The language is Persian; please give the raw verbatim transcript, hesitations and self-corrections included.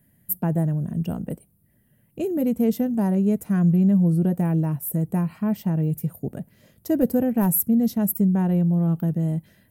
بدنمون انجام بدیم. این مدیتیشن برای تمرین حضور در لحظه در هر شرایطی خوبه. چه به طور رسمی نشستین برای مراقبه